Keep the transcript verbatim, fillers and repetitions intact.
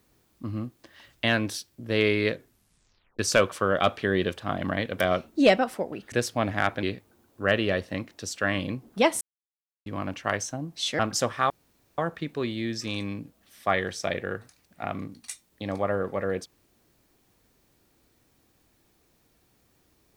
Mm-hmm. And they soak for a period of time, right? About Yeah, about four weeks. This one happened ready, I think, to strain. Yes. You want to try some? Sure. Um, so how are people using fire cider? Um, you know, what are what are its